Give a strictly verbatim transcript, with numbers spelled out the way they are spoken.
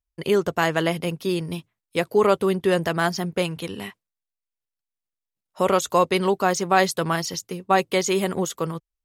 iltapäivälehden kiinni ja kurotuin työntämään sen penkille. Horoskoopin lukaisi vaistomaisesti, vaikkei siihen uskonut,